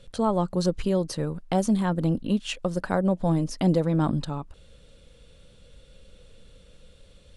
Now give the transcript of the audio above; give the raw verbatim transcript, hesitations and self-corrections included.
Tlaloc was appealed to as inhabiting each of the cardinal points and every mountaintop.